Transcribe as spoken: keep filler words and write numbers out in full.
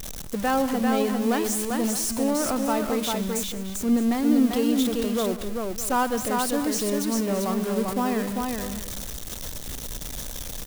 The bell had made less than a score of vibrations when the men engaged with the rope saw that their services were no longer required.